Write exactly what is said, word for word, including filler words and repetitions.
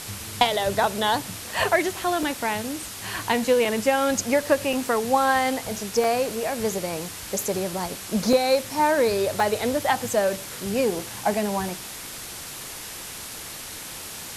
Hello, Governor. Or just hello, my friends. I'm Juliana Jones. You're cooking for one, and today we are visiting the City of Light, Gay Perry. By the end of this episode, you are going to want to